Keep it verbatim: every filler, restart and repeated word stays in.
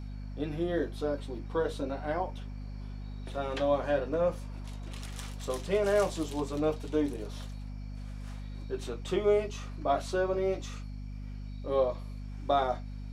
In here it's actually pressing out. So I know I had enough. So ten ounces was enough to do this. It's a two inch by seven inch uh, by